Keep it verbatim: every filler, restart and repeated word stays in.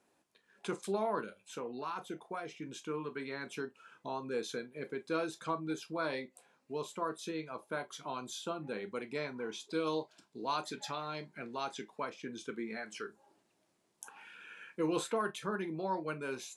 to Florida. So lots of questions still to be answered on this. And if it does come this way, we'll start seeing effects on Sunday. But again, there's still lots of time and lots of questions to be answered. It will start turning more when the